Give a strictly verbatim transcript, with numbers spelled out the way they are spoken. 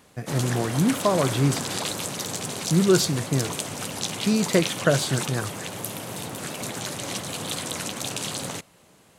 anymore. You follow Jesus. You listen to him. He takes precedent now.